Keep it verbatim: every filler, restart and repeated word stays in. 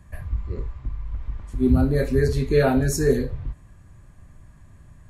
मान लीजिए अखिलेश जी के आने से